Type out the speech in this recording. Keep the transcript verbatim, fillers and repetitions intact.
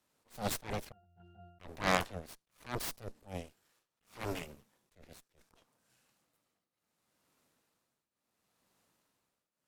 So I started to and dad who was constantly humming to his people.